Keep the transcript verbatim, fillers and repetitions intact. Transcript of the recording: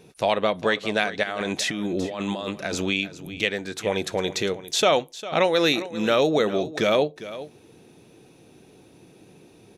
thought about breaking that down into one month as we get into twenty twenty-two. So I don't really know where we'll go.